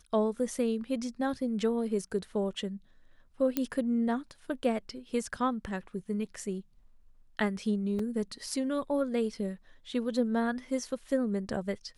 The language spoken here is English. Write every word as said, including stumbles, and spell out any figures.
All the same, he did not enjoy his good fortune, for he could not forget his compact with the Nixie, and he knew that sooner or later she would demand his fulfillment of it.